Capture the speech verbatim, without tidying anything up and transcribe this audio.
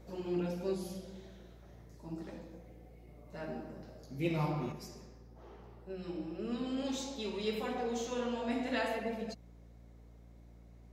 cu un răspuns concret. Dar nu pot. Vina cui este? Nu, nu, nu știu. E foarte ușor în momentele astea dificile.